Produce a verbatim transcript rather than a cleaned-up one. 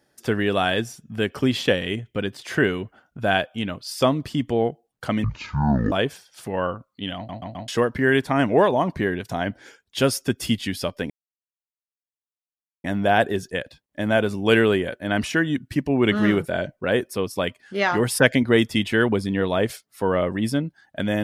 to realize the cliche, but it's true that, you know, some people come into life for, you know, a short period of time or a long period of time just to teach you something. And that is it. And that is literally it. And I'm sure you people would agree mm. with that, right? So it's like yeah. your second grade teacher was in your life for a reason. And then